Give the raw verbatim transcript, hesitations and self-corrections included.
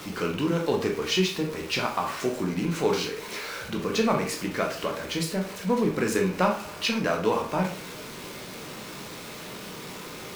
căldură o depășește pe cea a focului din forje. După ce v-am explicat toate acestea, vă voi prezenta cea de-a doua parte